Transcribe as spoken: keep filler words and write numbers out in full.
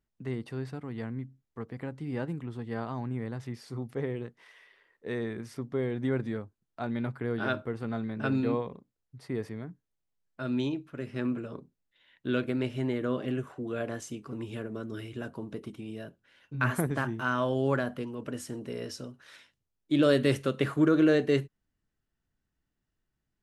de hecho, desarrollar mi propia creatividad, incluso ya a un nivel así súper, eh, súper divertido, al menos creo yo, A, a, personalmente. m- Yo, sí, decime. a mí, por ejemplo, lo que me generó el jugar así con mis hermanos es la competitividad. Hasta Sí. ahora tengo presente eso. Y lo detesto, te juro que lo detesto.